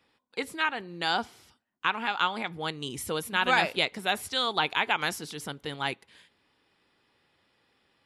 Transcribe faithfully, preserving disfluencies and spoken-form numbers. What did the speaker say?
it's not enough. I don't have, I only have one niece, so it's not right. enough yet. Cause I still like, I got my sister something like